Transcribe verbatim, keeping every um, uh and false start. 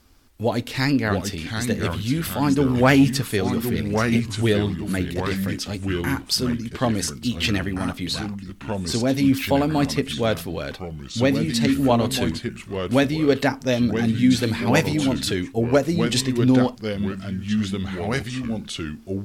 What I can guarantee I can is that if you find a way to feel your feelings, it will make a difference. I absolutely promise each and every one of you that. So whether you follow my tips word for word, whether you take one or two, whether you adapt them and use them however you want to, or whether you just ignore them and use them however you want to, or